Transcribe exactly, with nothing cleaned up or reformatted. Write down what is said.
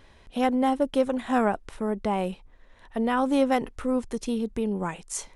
He had never given her up for a day, and now the event proved that he had been right.